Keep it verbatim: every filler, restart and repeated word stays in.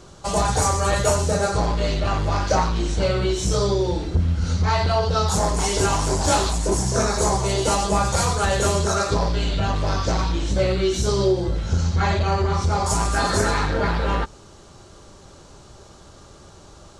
Watch I'm right down to the coming of a jock is very soon. I know the coming of a jock to the coming of watch I'm right down to the coming of a jock is very soon. I'm a Rasta,